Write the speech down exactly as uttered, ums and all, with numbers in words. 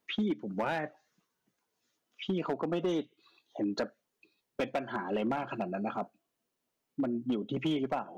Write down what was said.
พี่ผมว่าพี่เขาก็ไม่ได้เห็นจะเป็นปัญหาอะไรมากขนาดนั้นนะครับมันอยู่ที่พี่หรือเปล่า